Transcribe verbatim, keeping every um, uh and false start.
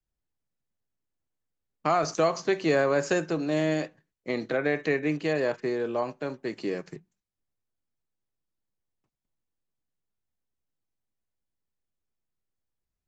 हाँ, स्टॉक्स पे किया है। वैसे तुमने इंट्राडे ट्रेडिंग किया या फिर लॉन्ग टर्म पे किया फिर?